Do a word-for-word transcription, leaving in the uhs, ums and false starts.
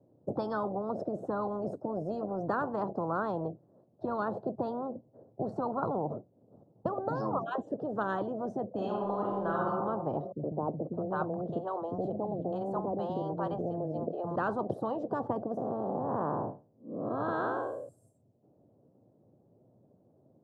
tem alguns que são exclusivos da Vertoline, que eu acho que tem o seu valor. Eu não acho que vale você ter uma original e uma Verto, tá? Porque, tá? Porque realmente eles são bem parecidos em termos das opções de café que você...